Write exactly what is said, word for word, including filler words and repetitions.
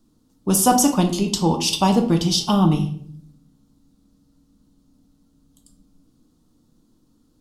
was subsequently torched by the British Army.